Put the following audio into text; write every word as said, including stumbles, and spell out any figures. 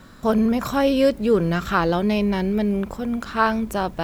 คนไม่ค่อยยืดหยุ่นนะคะแล้วในนั้นมันค่อนข้างจะแบบ